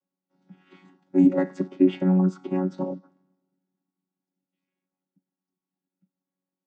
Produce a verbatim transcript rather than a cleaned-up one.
The execution was cancelled.